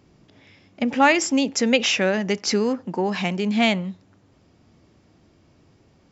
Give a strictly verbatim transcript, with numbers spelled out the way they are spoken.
employers need to make sure the two go hand in hand